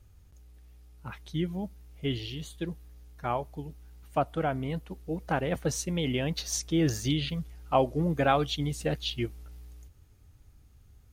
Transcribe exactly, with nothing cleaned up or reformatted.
arquivo, registro, cálculo, faturamento ou tarefas semelhantes que exigem algum grau de iniciativa.